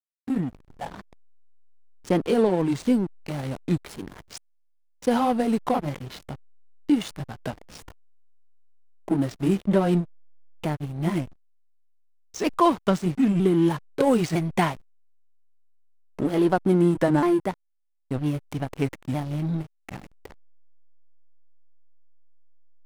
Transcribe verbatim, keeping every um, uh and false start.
yltää. Sen elo oli synkkää ja yksinäistä. Se haaveili kaverista, ystävättömistä. Kunnes vihdoin kävi näin. Se kohtasi hyllyllä toisen täin. Puhelivat ne niitä näitä ja viettivät hetkiä lennekkäitä.